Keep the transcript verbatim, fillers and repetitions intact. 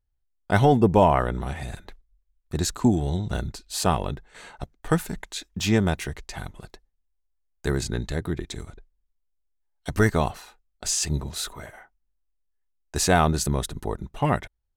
I hold the bar in my hand. It is cool and solid, a perfect geometric tablet. There is an integrity to it. I break off a single square. The sound is the most important part.